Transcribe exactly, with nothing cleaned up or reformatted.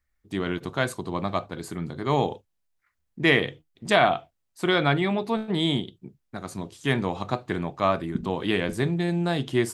言われると返す言葉なかったりするんだけど、で、じゃあ、それは何をもとに、なんかその危険度を測ってるのかでいうと、いやいや、前例ないケース